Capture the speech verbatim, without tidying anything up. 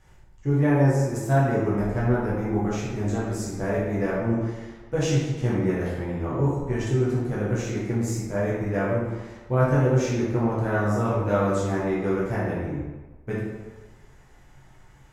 جولیان عزیز ئێستا لێبوورنەکانمان دەبێت بۆ بەشی پێنجەم لە سیپارەی پێدابوون بەشێکی کەمی لێ دەخوێنینەوە. وەکو پێشتر وتم کە لە بەشی یەکەمی سیپارەی پێدابوون واتە لە بەشی یەکەمەوە تەنانزا ڕووداوە جیهانیە گەورەکان دەبینین.